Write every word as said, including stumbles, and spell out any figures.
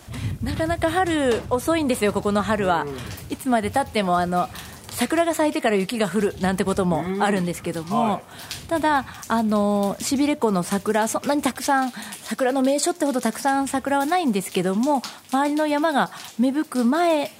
なかなか春遅いんですよ。ここの春は、うん、いつまで経ってもあの桜が咲いてから雪が降るなんてこともあるんですけども、はい、ただあのしびれ湖の桜、そんなにたくさん桜の名所ってほどたくさん桜はないんですけども、周りの山が芽吹く前